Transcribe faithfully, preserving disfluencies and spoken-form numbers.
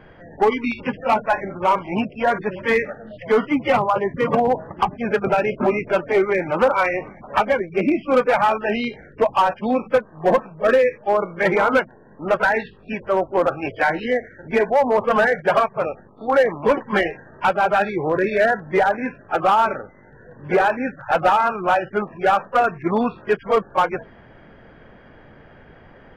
कोई भी इस तरह का इंतजाम नहीं किया जिससे सिक्योरिटी के हवाले से वो अपनी जिम्मेदारी पूरी करते हुए नजर आए। अगर यही सूरत हाल रही तो आशूर तक बहुत बड़े और भयानक नताइज की तवक्को रखनी चाहिए। ये वो मौसम है जहां पर पूरे मुल्क में अजादारी हो रही है। बयालीस हजार बयालीस हजार लाइसेंस याफ्ता जुलूस इस वक्त पाकिस्तान